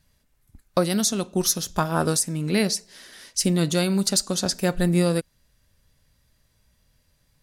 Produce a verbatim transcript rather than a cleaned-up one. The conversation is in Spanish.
O ya no solo cursos pagados en inglés, sino yo hay muchas cosas que he aprendido de